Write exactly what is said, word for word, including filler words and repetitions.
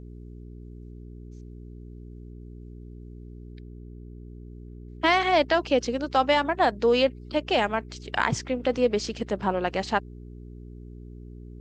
হ্যাঁ হ্যাঁ, এটাও খেয়েছি, কিন্তু তবে আমার না দইয়ের থেকে আমার আইসক্রিমটা দিয়ে বেশি খেতে ভালো লাগে। আর